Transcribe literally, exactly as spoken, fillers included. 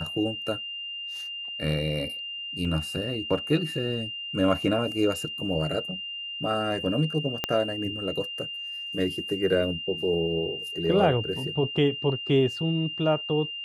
junta. eh, y no sé, ¿y por qué? Dice, me imaginaba que iba a ser como barato, más económico, como estaban ahí mismo en la costa. Me dijiste que era un poco elevado el Claro, po- precio. porque, porque es un plato